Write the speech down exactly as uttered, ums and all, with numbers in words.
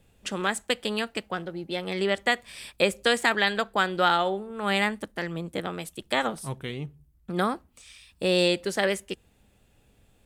mucho más pequeño que cuando vivían en libertad. Esto es hablando cuando aún no eran totalmente domesticados. Ok. ¿No? Eh, tú sabes que